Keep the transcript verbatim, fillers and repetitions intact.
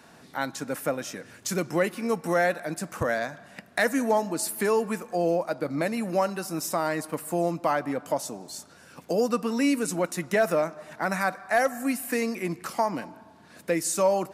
and to the fellowship, to the breaking of bread and to prayer. Everyone was filled with awe at the many wonders and signs performed by the apostles. All the believers were together and had everything in common. They sold